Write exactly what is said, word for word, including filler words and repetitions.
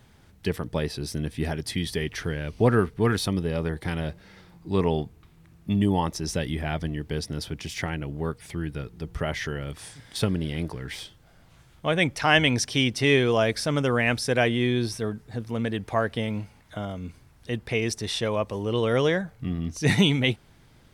different places than if you had a Tuesday trip? What are what are some of the other kind of little nuances that you have in your business with just trying to work through the, the pressure of so many anglers? Well, I think timing's key too. Like some of the ramps that I use, they have limited parking. Um, it pays to show up a little earlier. Mm-hmm. So you make